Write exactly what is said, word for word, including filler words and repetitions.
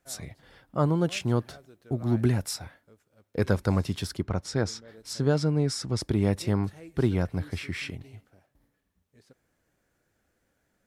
оно начнет углубляться. Это автоматический процесс, связанный с восприятием приятных ощущений.